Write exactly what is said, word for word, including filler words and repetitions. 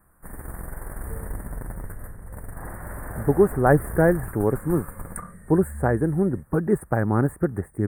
بہٕ گوٚوس life style stores منٛز پلس سائزن ہُند بٔڑس پیمانس پٮ۪ٹھ دٔستیٲبی